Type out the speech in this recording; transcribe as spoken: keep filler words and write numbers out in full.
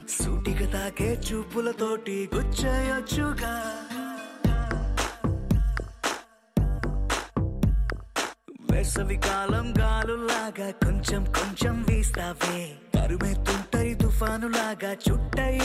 సూటిగా తాకే చూపులతోటి గుచ్చేయొచ్చుగా వేసవి కాలం గాలులాగా కొంచెం కొంచెం వీస్తావే తరుమెత్తుంటరి తుఫానులాగా చుట్టై